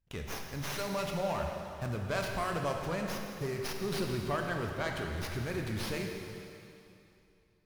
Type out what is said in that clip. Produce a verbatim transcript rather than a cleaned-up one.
kits, and so much more. And the best part about Quince, they exclusively partner with factories committed to safe,